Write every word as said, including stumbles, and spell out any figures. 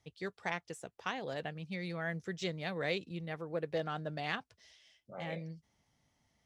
make your practice a pilot. I mean, here you are in Virginia, right? You never would have been on the map. Right. And